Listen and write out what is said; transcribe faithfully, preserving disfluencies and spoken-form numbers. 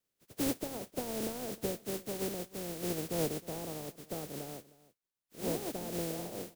Peace out. Sayonara, bitches. But we don't see leaving dirty, so I don't know what you're talking about. What that means.